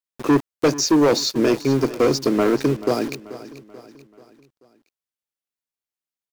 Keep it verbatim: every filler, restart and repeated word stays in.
Group Betsy Ross making the first American flag.